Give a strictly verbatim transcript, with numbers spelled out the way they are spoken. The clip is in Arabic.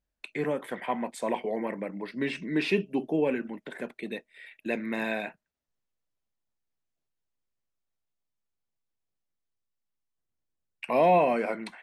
ايه رايك في محمد صلاح وعمر مرموش؟ مش مش ادوا قوه للمنتخب كده لما. اه يعني